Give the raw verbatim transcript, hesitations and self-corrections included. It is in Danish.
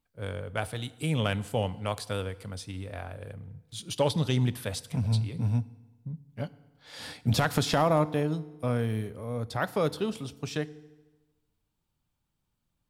øh, i hvert fald i en eller anden form nok stadigvæk, kan man sige, er, øh, står sådan rimeligt fast, kan man mm-hmm, sige. Ikke? Mm-hmm. Ja. Jamen, tak for shout-out, David, og, og tak for et trivselsprojekt.